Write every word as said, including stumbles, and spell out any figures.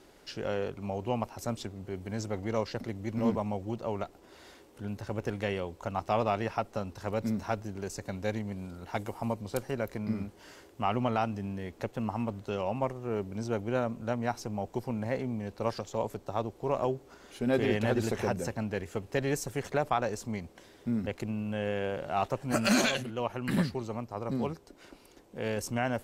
الموضوع ما اتحسمش بنسبه كبيره او شكل كبير ان هو يبقى موجود او لا في الانتخابات الجايه، وكان اعترض عليه حتى انتخابات الاتحاد السكندري من الحاج محمد مصلحي. لكن المعلومه اللي عندي ان الكابتن محمد عمر بنسبه كبيره لم يحسم موقفه النهائي من الترشح سواء في اتحاد الكره او في نادي, في نادي الاتحاد السكندري، فبالتالي لسه في خلاف على اسمين. لكن اعتقد ان اللي هو حلم مشهور زي ما انت حضرتك قلت، سمعنا